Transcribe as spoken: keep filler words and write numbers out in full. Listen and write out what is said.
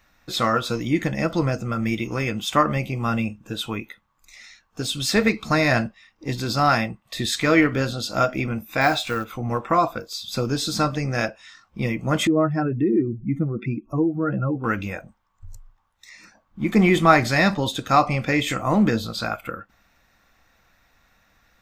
are so that you can implement them immediately and start making money this week. The specific plan is designed to scale your business up even faster for more profits. So this is something that, you know, once you learn how to do, you can repeat over and over again. You can use my examples to copy and paste your own business after.